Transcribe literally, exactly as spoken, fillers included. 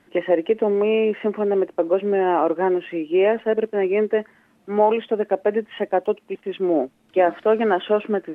Η καισαρική τομή, σύμφωνα με την Παγκόσμια Οργάνωση Υγείας, θα έπρεπε να γίνεται μόλις το δεκαπέντε τοις εκατό του πληθυσμού. Και αυτό για να σώσουμε τη